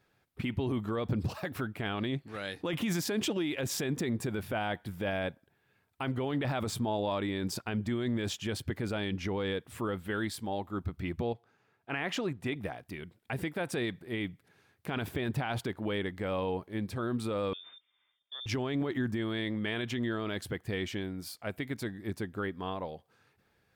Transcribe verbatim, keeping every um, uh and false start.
people who grew up in Blackford County. Right. Like, he's essentially assenting to the fact that I'm going to have a small audience. I'm doing this just because I enjoy it for a very small group of people. And I actually dig that, dude. I think that's a, a kind of fantastic way to go in terms of enjoying what you're doing, managing your own expectations. I think it's a it's a great model.